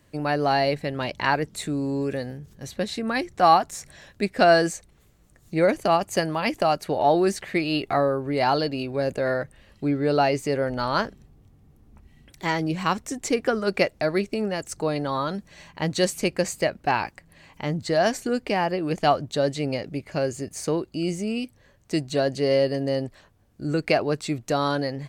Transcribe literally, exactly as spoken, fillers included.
my life and my attitude and especially my thoughts, because your thoughts and my thoughts will always create our reality, whether we realize it or not. And you have to take a look at everything that's going on and just take a step back and just look at it without judging it, because it's so easy to judge it and then look at what you've done and